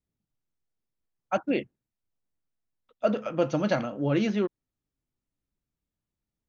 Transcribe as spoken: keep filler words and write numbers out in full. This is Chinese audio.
啊，对啊对，呃不怎么讲呢？我的意思就是。